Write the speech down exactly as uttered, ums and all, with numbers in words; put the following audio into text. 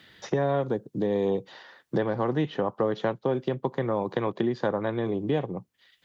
de, de, de, mejor dicho, aprovechar todo el tiempo que no, que no utilizaron en el invierno.